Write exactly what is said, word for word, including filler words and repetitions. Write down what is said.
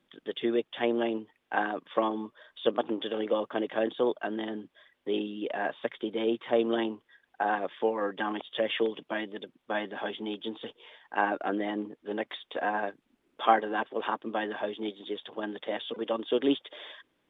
the two-week timeline uh, from submitting to Donegal County Council, and then the uh, sixty-day timeline uh, for damage threshold by the by the housing agency, uh, and then the next uh, part of that will happen by the housing agency as to when the tests will be done. So at least